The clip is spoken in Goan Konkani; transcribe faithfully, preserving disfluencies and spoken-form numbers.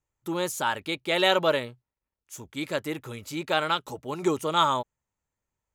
तुवें सारकें केल्यार बरें. चुकीखातीर खंयचीय कारणां खपोवन घेवचों ना हांव.